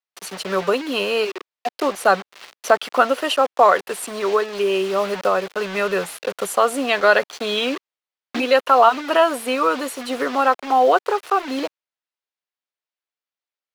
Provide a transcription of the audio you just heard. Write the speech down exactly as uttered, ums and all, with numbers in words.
senti meu banheiro, tudo, sabe? Só que quando fechou a porta, assim, eu olhei ao redor e falei, meu Deus, eu tô sozinha agora aqui. A família tá lá no Brasil, eu decidi vir morar com uma outra família.